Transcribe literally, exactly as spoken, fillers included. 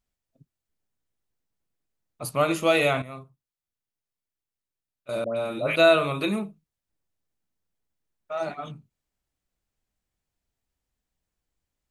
اسمراني شويه يعني اه. آه، اللعيب ده رونالدينيو. آه يا عم.